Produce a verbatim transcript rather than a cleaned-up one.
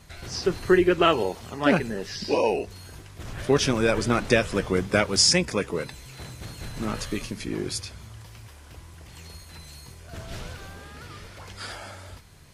It's a pretty good level. I'm liking this. Whoa. Fortunately, that was not death liquid. That was sink liquid. Not to be confused.